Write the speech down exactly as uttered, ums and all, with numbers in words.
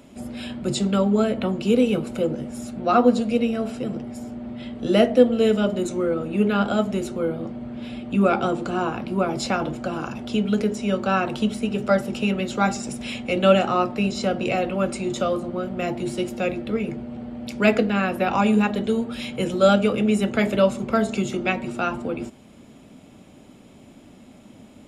But you know what? Don't get in your feelings. Why would you get in your feelings? Let them live of this world. You're not of this world. You are of God. You are a child of God. Keep looking to your God and keep seeking first the kingdom and its righteousness, and know that all things shall be added on to you, chosen one. Matthew six thirty-three. Recognize that all you have to do is love your enemies and pray for those who persecute you. Matthew five forty-four.